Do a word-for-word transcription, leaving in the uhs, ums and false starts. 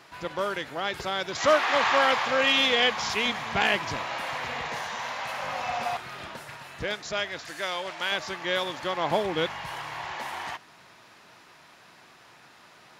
To Burdick, right side of the circle for a three, and she bags it. Ten seconds to go, and Massengale is going to hold it.